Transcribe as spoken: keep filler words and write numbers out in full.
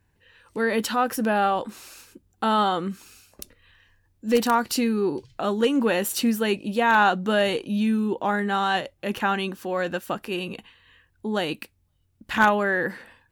where it talks about, um, they talk to a linguist who's like, yeah, but you are not accounting for the fucking, like, power